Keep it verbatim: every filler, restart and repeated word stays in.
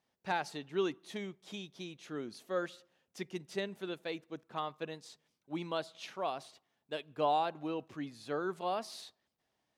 passage really two key, key truths. First, to contend for the faith with confidence, we must trust that God will preserve us